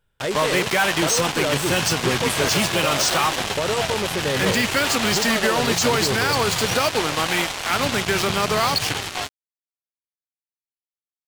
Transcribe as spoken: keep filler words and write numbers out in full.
Well, they've got to do something defensively because he's been unstoppable. And defensively, Steve, your only choice now is to double him. I mean, I don't think there's another option.